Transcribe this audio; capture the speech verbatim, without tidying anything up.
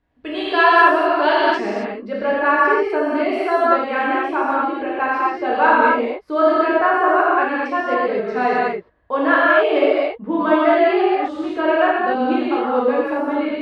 उपन्यासक तर्क छै जे प्रकाशित संदेश सब वैज्ञानिक सामग्री प्रकाशित करबामे शोधकर्ता सभक अनिच्छा देखबैत छै। ओना एहिमे भूमंडलीय ऊष्मीकरणक गंभीर अवलोकन सम्मिलित